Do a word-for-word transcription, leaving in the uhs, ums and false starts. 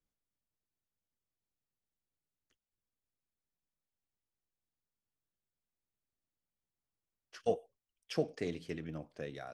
Çok çok tehlikeli bir noktaya geldi.